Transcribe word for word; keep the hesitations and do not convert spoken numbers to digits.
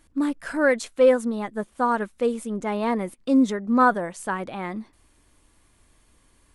My courage fails me at the thought of facing Diana's injured mother, sighed Anne.